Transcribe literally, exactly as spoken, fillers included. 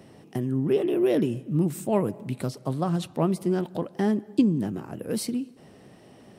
and really, really move forward, because Allah has promised in Al-Quran, إِنَّ مَعَ الْعُسْرِ